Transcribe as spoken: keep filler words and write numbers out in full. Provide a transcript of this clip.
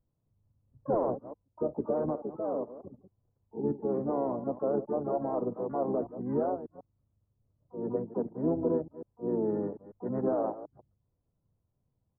Practicar pecado. Que no, no sabes cuándo vamos a retomar la actividad. Eh, la incertidumbre eh, genera